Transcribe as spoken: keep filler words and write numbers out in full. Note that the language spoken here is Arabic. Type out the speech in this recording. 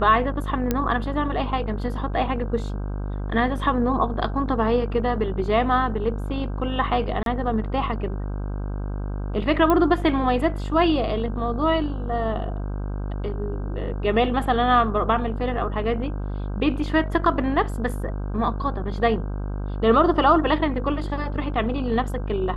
بقى عايزه تصحى من النوم، انا مش عايزه اعمل اي حاجه، مش عايزه احط اي حاجه في وشي، انا عايزه اصحى من النوم افضل اكون طبيعيه كده بالبيجامه بلبسي بكل حاجه، انا عايزه ابقى مرتاحه كده. الفكره برضو بس المميزات شويه اللي في موضوع الجمال، مثلا انا بعمل فيلر او الحاجات دي بيدي شويه ثقه بالنفس بس مؤقته مش دايما، لان برضه في الاول في الاخر انت كل شويه تروحي تعملي لنفسك